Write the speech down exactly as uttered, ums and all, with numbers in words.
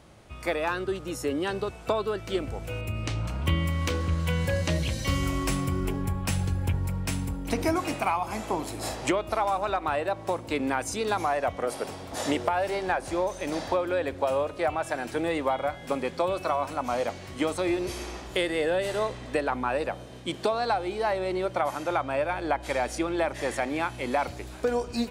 creando y diseñando todo el tiempo. ¿Usted qué es lo que trabaja entonces? Yo trabajo la madera porque nací en la madera, Próspero. Mi padre nació en un pueblo del Ecuador que se llama San Antonio de Ibarra, donde todos trabajan la madera. Yo soy un heredero de la madera. Y toda la vida he venido trabajando la madera, la creación, la artesanía, el arte. Pero, ¿y